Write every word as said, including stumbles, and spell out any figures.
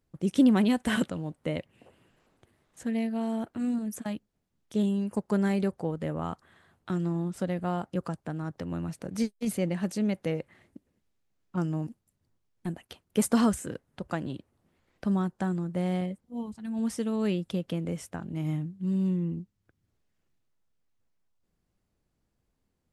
雪に間に合ったと思って。それが、うん、最近国内旅行では、あの、それが良かったなって思いました。人生で初めて、あの、なんだっけ、ゲストハウスとかに泊まったので、そう、それも面白い経験でしたね。うん。